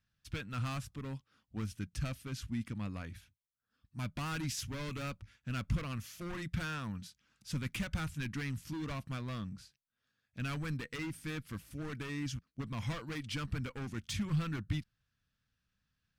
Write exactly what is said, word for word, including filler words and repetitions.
spent in the hospital was the toughest week of my life. My body swelled up and I put on forty pounds, so they kept having to drain fluid off my lungs. And I went to AFib for four days with my heart rate jumping to over two hundred beats.